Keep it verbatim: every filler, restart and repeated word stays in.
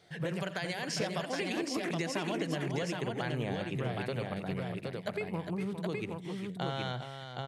Dan pertanyaan siapapun yang ingin bekerja sama dengan gue di kedepannya, gitu. Itu udah pertanyaan. Tapi menurut gue gini.